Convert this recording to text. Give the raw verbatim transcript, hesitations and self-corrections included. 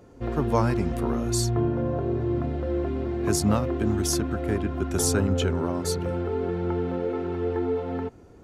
providing for us, has not been reciprocated with the same generosity.